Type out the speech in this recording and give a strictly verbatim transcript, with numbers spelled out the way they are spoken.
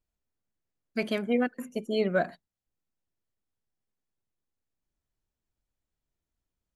فكان في ونس كتير بقى.